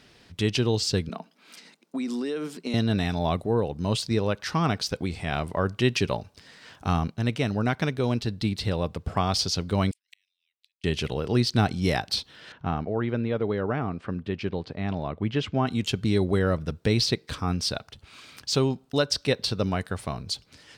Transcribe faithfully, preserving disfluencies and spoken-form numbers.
digital signal. We live in an analog world. Most of the electronics that we have are digital. Um, and again, we're not going to go into detail of the process of going digital, at least not yet, um, or even the other way around from digital to analog. We just want you to be aware of the basic concept. So let's get to the microphones.